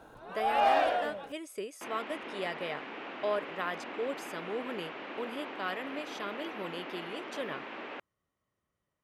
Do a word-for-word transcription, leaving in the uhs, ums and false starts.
दयानंद का फिर से स्वागत किया गया और राजकोट समूह ने उन्हें कारण में शामिल होने के लिए चुना।